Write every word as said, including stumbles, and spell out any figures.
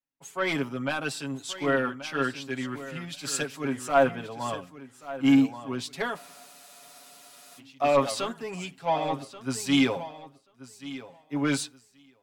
afraid of the Madison Square Church that he refused to set foot inside of it alone. He was terrified of something he called the zeal. It was